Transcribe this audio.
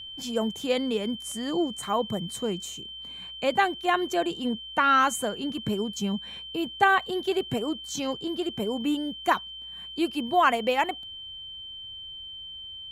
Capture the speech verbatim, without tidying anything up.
是用天然植物草本萃取，会当减少你用打扫引起皮肤痒，因为打引起你皮肤痒，引起你皮肤敏感，尤其抹咧袂安尼。